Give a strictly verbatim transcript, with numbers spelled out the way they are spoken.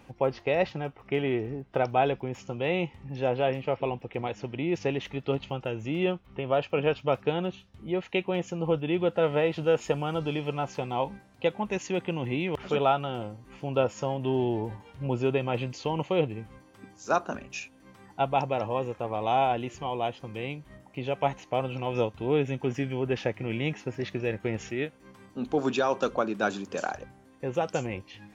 o podcast, né? Porque ele trabalha com isso também. Já já a gente vai falar um pouquinho mais sobre isso. Ele é escritor de fantasia, tem vários projetos bacanas. E eu fiquei conhecendo o Rodrigo através da Semana do Livro Nacional, que aconteceu aqui no Rio. Foi lá na fundação do Museu da Imagem de Som, não foi, Rodrigo? Exatamente. A Bárbara Rosa estava lá, a Alice Maulach também, que já participaram dos Novos Autores. Inclusive eu vou deixar aqui no link se vocês quiserem conhecer. Um povo de alta qualidade literária. Exatamente.